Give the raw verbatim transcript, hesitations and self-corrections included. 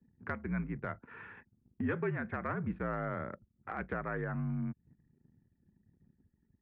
dekat dengan kita. Ya banyak cara, bisa acara yang